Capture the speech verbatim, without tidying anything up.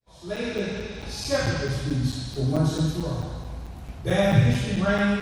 Later, separate this peace for once and for all. Bad history reigned.